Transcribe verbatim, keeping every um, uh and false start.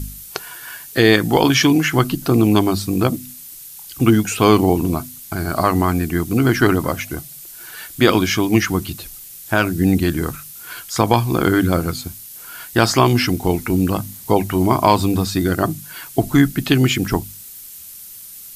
E, bu alışılmış vakit tanımlamasında Duyuk Sağıroğlu'na e, armağan ediyor bunu ve şöyle başlıyor. Bir alışılmış vakit, her gün geliyor. Sabahla öğle arası. Yaslanmışım koltuğumda, koltuğuma, ağzımda sigaram. Okuyup bitirmişim çok